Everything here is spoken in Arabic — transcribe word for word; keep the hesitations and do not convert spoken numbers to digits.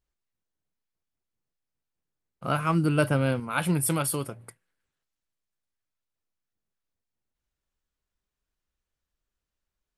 أنا الحمد لله تمام، عاش من سمع صوتك.